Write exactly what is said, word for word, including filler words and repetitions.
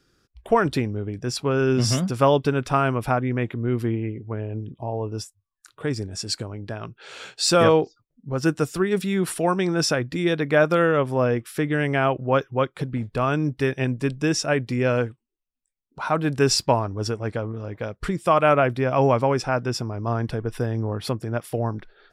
quarantine movie. This was mm-hmm. developed in a time of how do you make a movie when all of this craziness is going down. So yep. was it the three of you forming this idea together of like figuring out what, what could be done? Did, and did this idea, how did this spawn? Was it like a, like a pre-thought out idea? Oh, I've always had this in my mind type of thing, or something that formed?